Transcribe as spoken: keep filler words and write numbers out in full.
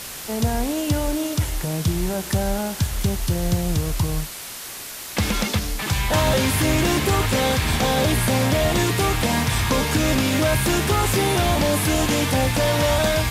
出ないように鍵はかけておこう。愛するとか愛されるとか僕には少し重すぎたから